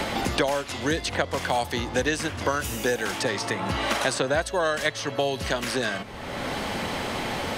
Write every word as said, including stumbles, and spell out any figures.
dark, rich cup of coffee that isn't burnt and bitter tasting. And so that's where our extra bold comes in.